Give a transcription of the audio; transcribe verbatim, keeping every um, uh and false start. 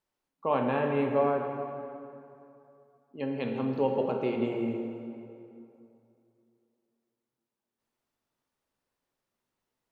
ก่อนหน้านี้ก็ยังเห็นทำตัวปกติดี